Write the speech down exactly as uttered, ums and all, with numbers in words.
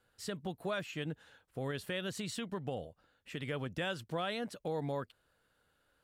Simple question for his fantasy Super Bowl. Should he go with Dez Bryant or Mark?